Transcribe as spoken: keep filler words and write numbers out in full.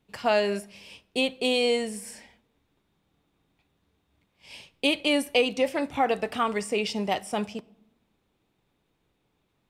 because it is, it is a different part of the conversation that some people